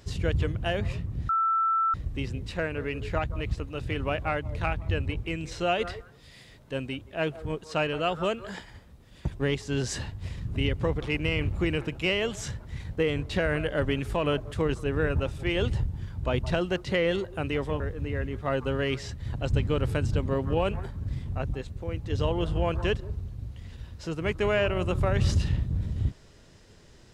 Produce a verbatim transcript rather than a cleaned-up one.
stretch them out. These in turn are being tracked next up in the field by Ardcat, then the inside, then the outside of that one races the appropriately named Queen of the Gales. They in turn are being followed towards the rear of the field by Tell the Tale and the overall in the early part of the race as they go to fence number one. At this point is Always Wanted. So as they make their way out of the first,